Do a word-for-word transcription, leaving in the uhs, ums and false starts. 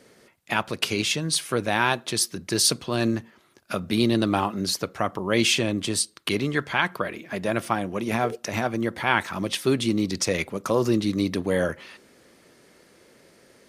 applications for that, just the discipline of being in the mountains, the preparation, just getting your pack ready, identifying what do you have to have in your pack, how much food do you need to take, what clothing do you need to wear.